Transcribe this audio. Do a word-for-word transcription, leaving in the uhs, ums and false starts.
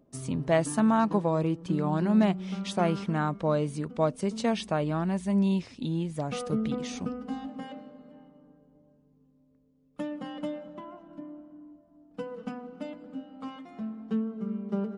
Sim pesama govoriti o onome šta ih na poeziju podsjeća, šta je ona za njih i zašto pišu.